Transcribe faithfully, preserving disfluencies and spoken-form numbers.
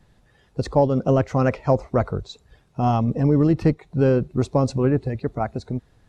that's called an electronic health records. Um, and we really take the responsibility to take your practice